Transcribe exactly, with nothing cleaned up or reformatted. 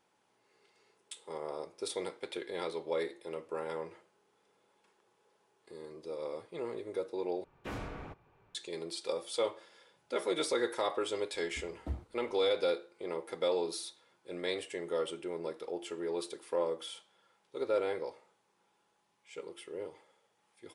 Uh, this one has a white and a brown, and uh, you know, even got the little skin and stuff. So definitely just like a Copper's imitation. And I'm glad that, you know, Cabela's and mainstream guys are doing like the ultra realistic frogs. Look at that angle. Shit looks real. If you